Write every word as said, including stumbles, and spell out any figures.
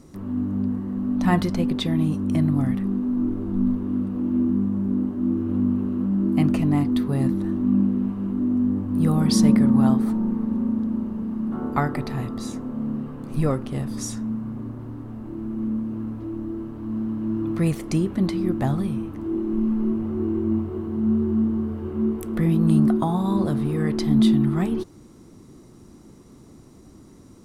Time to take a journey inward and connect with your sacred wealth, archetypes, your gifts. Breathe deep into your belly, bringing all of your attention right here.